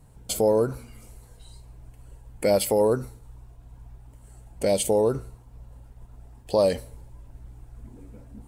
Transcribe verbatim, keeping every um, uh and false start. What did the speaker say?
Fast forward. Fast forward. Fast forward. Play.